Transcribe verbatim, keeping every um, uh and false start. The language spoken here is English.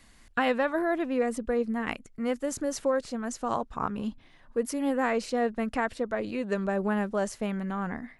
I have ever heard of you as a brave knight, and if this misfortune must fall upon me, would sooner that I should have been captured by you than by one of less fame and honor.